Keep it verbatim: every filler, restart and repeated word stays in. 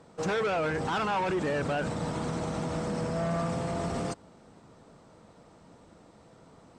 Turbo, I don't know what he did, but